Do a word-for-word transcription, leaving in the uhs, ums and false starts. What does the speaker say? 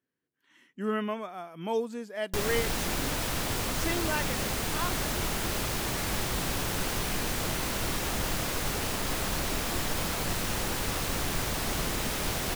You remember uh, Moses at the Red Sea? Seemed like it's impossible.